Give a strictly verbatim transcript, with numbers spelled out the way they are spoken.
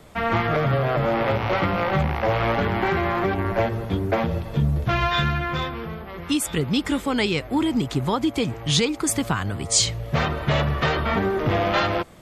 Ispred mikrofona je urednik i voditelj Željko Stefanović.